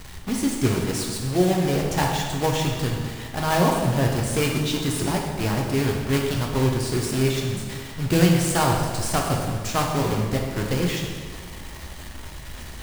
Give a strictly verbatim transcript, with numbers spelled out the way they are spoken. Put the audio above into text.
Missus Dilgus was warmly attached to Washington, and I often heard her say that she disliked the idea of breaking up old associations and going south to suffer from trouble and deprivation.